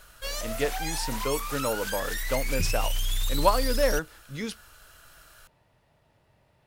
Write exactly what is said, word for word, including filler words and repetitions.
and get you some built granola bars. Don't miss out. And while you're there, use